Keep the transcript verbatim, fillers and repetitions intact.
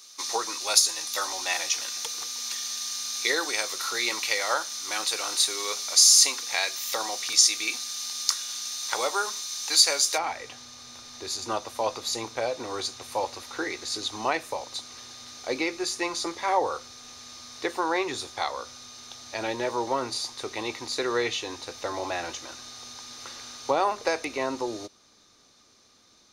Important lesson in thermal management. Here we have a Cree M K R mounted onto a SyncPad thermal P C B. However, this has died. This is not the fault of SyncPad, nor is it the fault of Cree. This is my fault. I gave this thing some power, different ranges of power, and I never once took any consideration to thermal management. Well, that began the